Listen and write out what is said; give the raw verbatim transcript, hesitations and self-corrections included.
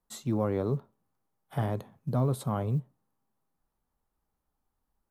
U R L, add dollar sign,